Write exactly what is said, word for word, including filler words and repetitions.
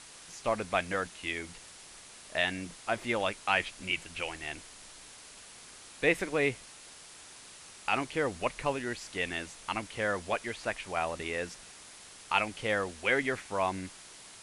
started by Nerdcubed, and I feel like I need to join in. Basically, I don't care what color your skin is, I don't care what your sexuality is, I don't care where you're from,